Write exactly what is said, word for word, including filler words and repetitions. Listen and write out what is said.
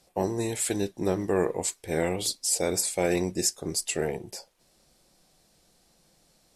Only a finite number of pairs satisfying this constraint.